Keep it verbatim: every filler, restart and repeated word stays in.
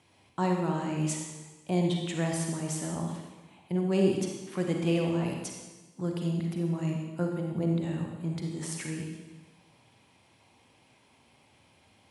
I rise and dress myself and wait for the daylight, looking through my open window into the street.